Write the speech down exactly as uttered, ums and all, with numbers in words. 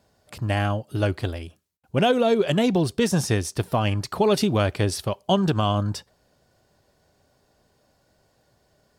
now locally. Wonolo enables businesses to find quality workers for on-demand